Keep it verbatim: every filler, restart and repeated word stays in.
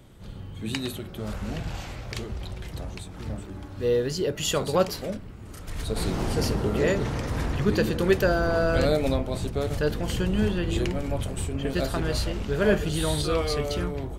Fusil destructeur, non. Euh, putain, je sais plus où on fait. Mais vas-y, appuie sur ça, droite. Bon. Ça c'est ça c'est ok. Du coup, t'as fait tomber ta. Ouais, mon arme principale. Ta tronçonneuse, elle est où? J'ai même ma tronçonneuse. Je vais peut-être ah, ramasser. Mais voilà le fusil Lancer, c'est le tien.